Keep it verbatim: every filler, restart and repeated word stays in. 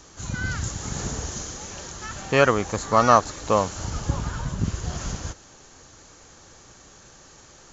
Первый космонавт кто?